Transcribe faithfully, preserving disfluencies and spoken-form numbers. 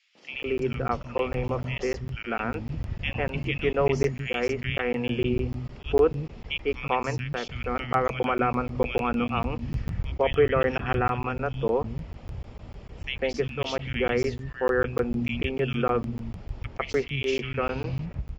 Basically the actual name of this plant. And if you know this guys, kindly put a comment section para po malaman ko kung ano ang popular na halaman na to. Thank you so much guys for your continued love, appreciation,